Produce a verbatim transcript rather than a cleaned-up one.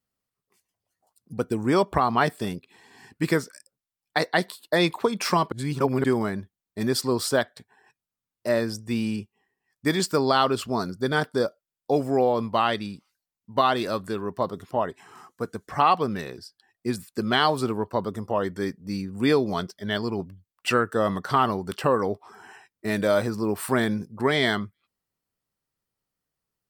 But the real problem, I think, because I, I, I equate Trump as he's doing in this little sect as the, they're just the loudest ones. They're not the overall embodied body of the Republican Party. But the problem is, is the mouths of the Republican Party, the, the real ones, and that little jerk uh, McConnell, the turtle, and uh, his little friend Graham,